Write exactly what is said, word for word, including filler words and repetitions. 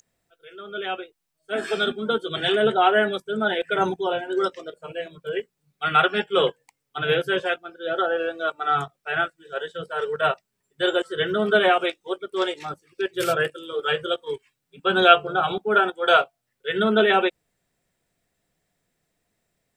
రెండు వందల యాభై సార్ కొందరికి ఉండొచ్చు, మన నెల నెలకు ఆదాయం వస్తుంది, మనం ఎక్కడ అమ్ముకోవాలనేది కూడా కొందరు సందేహం ఉంటుంది. మన నర్మేట్లో మన వ్యవసాయ శాఖ మంత్రి గారు, అదేవిధంగా మన finance minister Harish Rao sir కూడా ఇద్దరు కలిసి రెండు వందల యాభై కోట్లతోని మన సిద్దిపేట జిల్లా రైతులు రైతులకు ఇబ్బంది కాకుండా అమ్ముకోవడానికి కూడా రెండు వందల యాభై